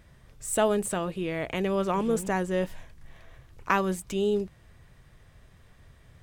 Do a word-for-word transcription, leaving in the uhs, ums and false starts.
so-and-so here. And it was almost mm-hmm. as if I was deemed